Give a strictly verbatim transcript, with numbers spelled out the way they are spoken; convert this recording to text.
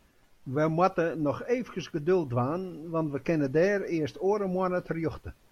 We moatte noch eefkes geduld dwaan, want we kinne dêr earst oare moanne terjochte.